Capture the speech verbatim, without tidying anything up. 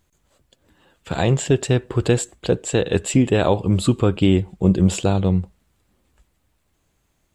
Vereinzelte Podestplätze erzielte er auch im Super-G und im Slalom.